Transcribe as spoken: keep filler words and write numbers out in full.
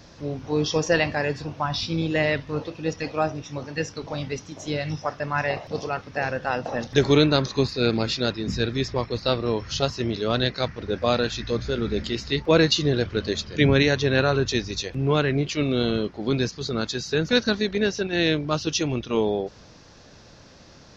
cu șosele în care îți rup mașinile, totul este groaznic și mă gândesc că cu o investiție nu foarte mare totul ar putea arăta altfel. De curând am scos mașina din serviciu, m-a costat vreo șase milioane, capuri de bară și tot felul de chestii. Oare cine le plătește? Primăria Generală ce zice? Nu are niciun cuvânt de spus în acest sens? Cred că ar fi bine să ne asociem într-o